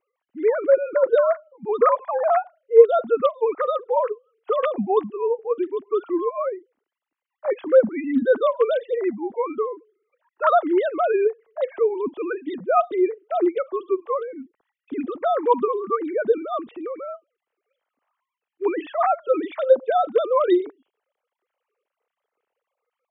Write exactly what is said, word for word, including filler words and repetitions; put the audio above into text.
Level রাজা বোধামায়া এই রাজ্য দখল করার পর চরম বদ্ধ প্রতিপত্ত শুরু হয়। একসময় ব্রিটিশদের দখল আসে এই ভূখণ্ড। তারা মিয়ানমারের একশো উনচল্লিশটি জাতির তালিকা প্রস্তুত করেন, কিন্তু তার মধ্যে রোহিঙ্গাদের নাম ছিল না। উনিশশো আটচল্লিশ সালের চার জানুয়ারি